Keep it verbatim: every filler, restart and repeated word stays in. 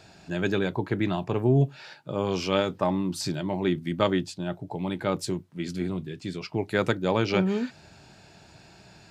nevedeli ako keby na prvú, že tam si nemohli vybaviť nejakú komunikáciu, vyzdvihnúť deti zo škôlky a tak ďalej, že mm-hmm.